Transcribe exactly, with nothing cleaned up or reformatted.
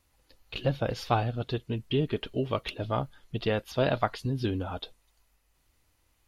Clever ist verheiratet mit Birgit Over-Clever, mit der er zwei erwachsene Söhne hat.